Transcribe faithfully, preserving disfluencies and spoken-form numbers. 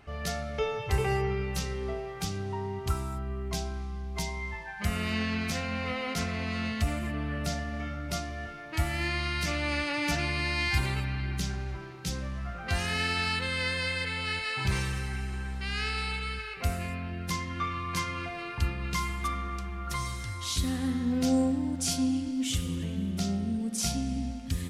山无情，水无情，